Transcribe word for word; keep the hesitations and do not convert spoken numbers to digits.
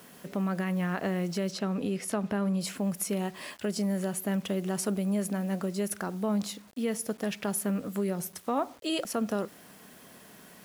pomagania dzieciom i chcą pełnić funkcję rodziny zastępczej dla sobie nieznanego dziecka, bądź jest to też czasem wujostwo i są to